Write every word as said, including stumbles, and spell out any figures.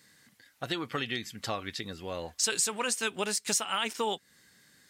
I think we're probably doing some targeting as well. So, so what is the what is? Because I thought